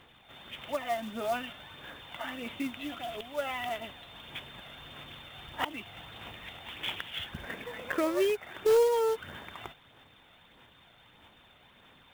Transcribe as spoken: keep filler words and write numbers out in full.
Ouais, Enzo, allez, c'est dur, ouais. Allez. Comme il court.